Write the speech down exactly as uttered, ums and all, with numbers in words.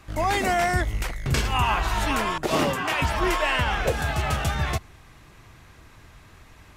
Pointer! Ah, shoot! Oh, nice rebound!